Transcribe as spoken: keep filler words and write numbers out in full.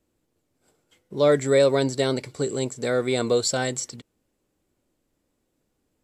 Large rail runs down the complete length of the R V on both sides to